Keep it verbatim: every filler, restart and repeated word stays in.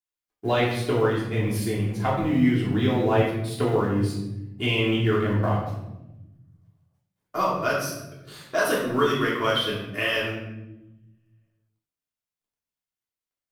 life stories in scenes? How can you use real life stories in your improv? that's a really great question, and